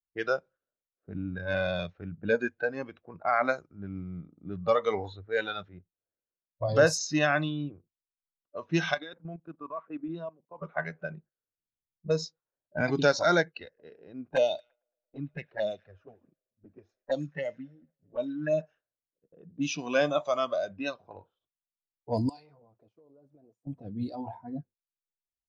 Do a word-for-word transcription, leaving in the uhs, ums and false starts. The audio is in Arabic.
كده في ال في البلاد التانية بتكون أعلى لل للدرجة الوظيفية اللي أنا فيها. كويس. بس يعني في حاجات ممكن تضحي بيها مقابل حاجات تانية. بس أنا كنت أكيد طبعًا. هاسألك أنت أنت ك كشغل بتستمتع بيه والّا دي شغلانة فأنا بأدّيها وخلاص؟ والله هو كشغل لازمًا نستمتع بيه أول حاجة،